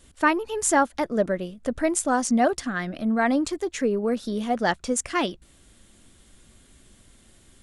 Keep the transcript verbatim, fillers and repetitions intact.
Finding himself at liberty, the prince lost no time in running to the tree where he had left his kite.